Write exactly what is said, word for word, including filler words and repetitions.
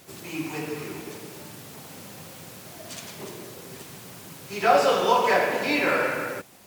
be with you. He doesn't look at Peter